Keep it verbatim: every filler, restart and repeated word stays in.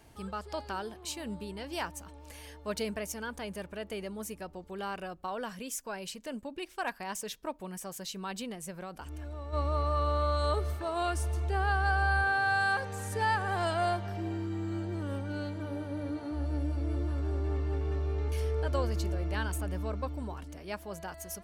schimbat total și în bine viața. Vocea impresionantă a interpretei de muzică populară Paula Hriscu a ieșit în public fără ca ea să-și propună sau să-și imagineze vreodată. A fost dat să La douăzeci și doi de ani a stat de vorbă cu moartea. I-a fost dat să